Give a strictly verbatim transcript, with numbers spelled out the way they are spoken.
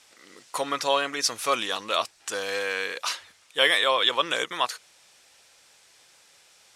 kommentaren blir som följande att eh, jag, jag, jag var nöjd med matchen.